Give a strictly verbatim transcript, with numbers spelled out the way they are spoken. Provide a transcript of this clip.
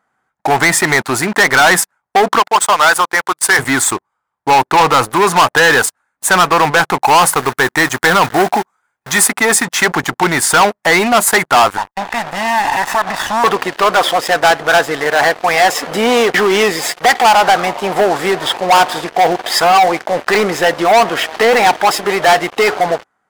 com vencimentos integrais ou proporcionais ao tempo de serviço. O autor das duas matérias, senador Humberto Costa, do P T de Pernambuco, disse que esse tipo de punição é inaceitável. Entender esse absurdo que toda a sociedade brasileira reconhece de juízes declaradamente envolvidos com atos de corrupção e com crimes hediondos terem a possibilidade de ter como